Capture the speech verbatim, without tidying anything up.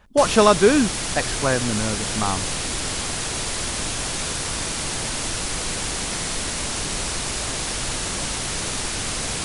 "What shall I do?" exclaimed the nervous man.